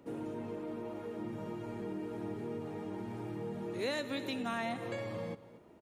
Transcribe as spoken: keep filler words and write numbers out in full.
Everything I am,